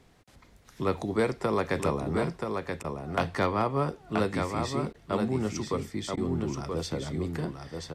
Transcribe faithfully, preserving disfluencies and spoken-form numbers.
La coberta a la catalana, la la catalana acabava l'edifici amb una superfície ondulada ceràmica